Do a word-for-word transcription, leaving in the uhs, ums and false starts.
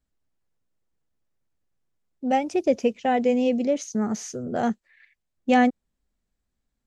Bence de tekrar deneyebilirsin aslında. Yani